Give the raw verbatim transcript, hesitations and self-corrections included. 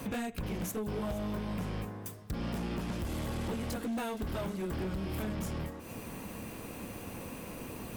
back against the wall. What you talking about with all your girlfriends?